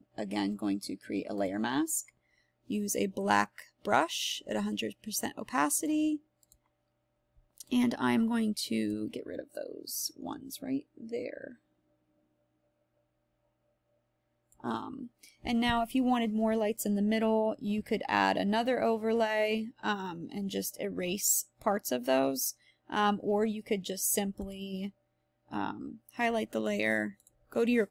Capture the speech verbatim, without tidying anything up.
again going to create a layer mask. Use a black brush at one hundred percent opacity. And I'm going to get rid of those ones right there. Um, and now if you wanted more lights in the middle, you could add another overlay um, and just erase parts of those. Um, or you could just simply um, highlight the layer, go to your